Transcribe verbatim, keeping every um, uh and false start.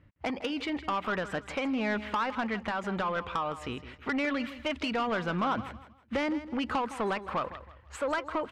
An agent offered us a ten-year, five hundred thousand dollars policy for nearly fifty dollars a month. Then we called SelectQuote. SelectQuote